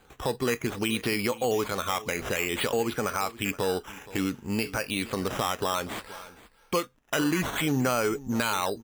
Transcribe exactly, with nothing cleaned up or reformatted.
public as we do, you're always going to have naysayers. You're always going to have people who nip at you from the sidelines. But at least you know now